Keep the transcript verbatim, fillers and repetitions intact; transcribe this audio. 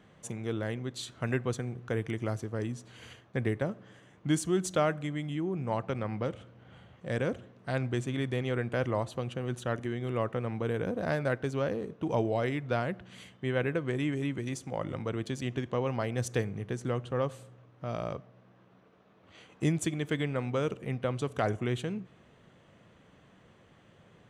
single line which one hundred percent correctly classifies the data. This will start giving you not a number error, and basically then your entire loss function will start giving you not a number error, and that is why to avoid that we've added a very very very small number which is e to the power minus ten. It is like sort of uh, insignificant number in terms of calculation.